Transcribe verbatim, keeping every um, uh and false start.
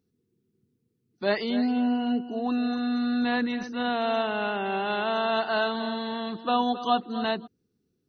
فإن كن نساء فوق اثنتين